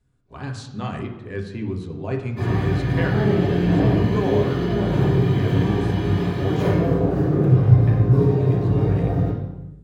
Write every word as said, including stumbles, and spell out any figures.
Last night, as he was alighting from his carriage, the door was opened and broke his leg.